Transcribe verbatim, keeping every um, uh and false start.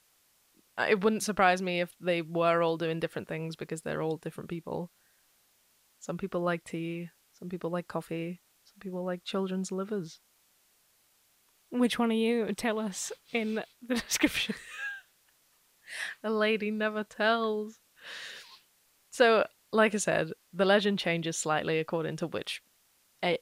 it wouldn't surprise me if they were all doing different things because they're all different people. Some people like tea, some people like coffee, some people like children's livers. Which one are you? Tell us in the description. A lady never tells. So, like I said, the legend changes slightly according to which